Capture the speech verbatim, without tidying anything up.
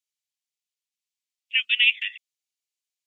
ربنا يخليك.